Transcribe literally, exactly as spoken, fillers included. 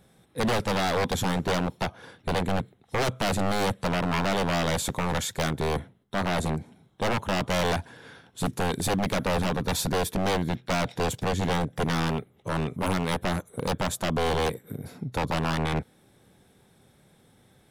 edeltävää uutisointia, mutta jotenkin nyt olettaisin niin, että varmaan välivaaleissa kongressi kääntyy takaisin demokraateille. Sitten se, mikä toisaalta tässä tietysti mietityttää, että jos presidenttinä on, on vähän epä, epästabiili tota noin, niin